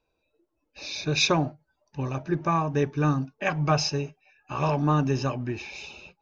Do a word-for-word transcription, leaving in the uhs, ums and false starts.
Ce sont pour la plupart des plantes herbacées, rarement des arbustes.